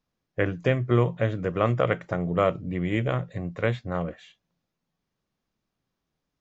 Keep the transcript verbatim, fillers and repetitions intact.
El templo es de planta rectangular dividida en tres naves.